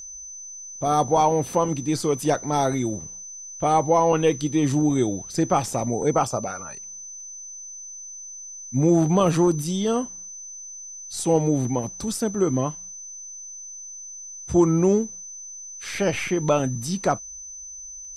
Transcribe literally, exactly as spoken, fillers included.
Par rapport à une femme qui te sorti avec mari ou, par rapport à un nèg qui te joué ou, c'est pas ça, moi, et pas ça balaye. Mouvement jodi, son mouvement tout simplement pour nous chercher bandit cap